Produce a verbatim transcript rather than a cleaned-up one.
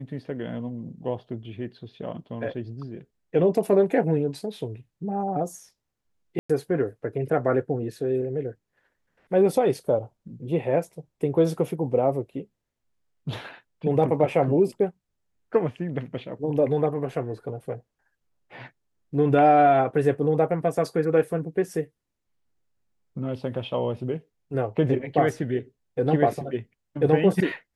muito Instagram, eu não gosto de rede social, então eu não É, sei te dizer. eu não tô falando que é ruim o do Samsung, mas esse é superior. Pra quem trabalha com isso, ele é melhor. Mas é só isso, cara. De resto, tem coisas que eu fico bravo aqui. Não dá pra baixar música. Como assim dá pra baixar? Não dá, não dá pra baixar música no iPhone. Não dá, por exemplo, não dá pra me passar as coisas do iPhone pro P C. Não é só encaixar o U S B? Não, Quer eu dizer, não é que passo. U S B? Eu não Que passo, né? U S B? Não Eu não vem? consigo.